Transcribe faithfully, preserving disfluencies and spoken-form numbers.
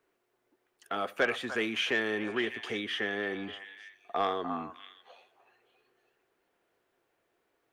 uh, fetishization, reification, um,